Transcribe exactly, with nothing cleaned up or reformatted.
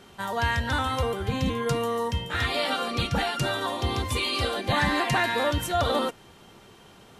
àwa náà ò ríro. ayé ò ní pẹ́ gan ohun tí ó dára. wọ́n ní pẹ́ gan ohun tí ó